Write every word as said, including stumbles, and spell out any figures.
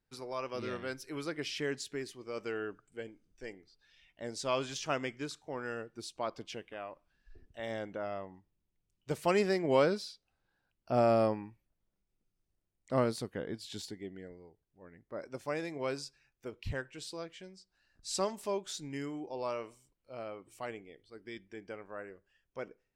There's a lot of other yeah. events. It was like a shared space with other event things. And so I was just trying to make this corner the spot to check out. And um, the funny thing was, um, oh, it's okay. It's just to give me a little warning. But the funny thing was the character selections. Some folks knew a lot of uh, fighting games. Like they, they'd done a variety of them. But